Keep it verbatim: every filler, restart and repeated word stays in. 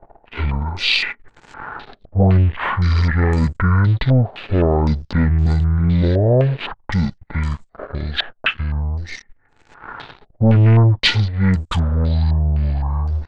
Yes. I can't identify them and laughed at their costumes. Went into the drawing room.